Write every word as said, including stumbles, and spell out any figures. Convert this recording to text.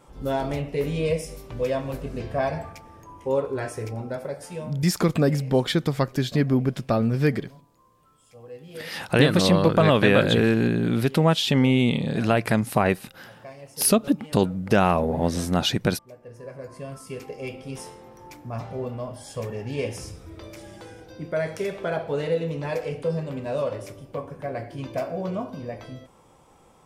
Nuevamente diez voy a multiplicar por la segunda fracción. Discord na Xboxie to faktycznie byłby totalny wygryw. Ale ja właśnie, no, bo panowie, wytłumaczcie mi like I'm five. Co by to dało z naszej perspektywy? La tercera fracción siete x más uno sobre diez. ¿Y para qué? Para poder eliminar estos denominadores. Aquí toca acá la quinta uno y la quinta.